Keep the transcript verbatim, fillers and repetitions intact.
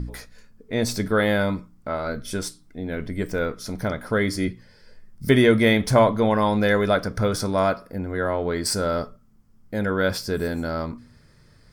Instagram, uh, just, you know, to get to some kind of crazy video game talk going on there. We like to post a lot, and we are always uh, interested in um,